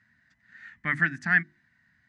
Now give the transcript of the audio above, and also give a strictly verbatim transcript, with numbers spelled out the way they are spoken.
But for the time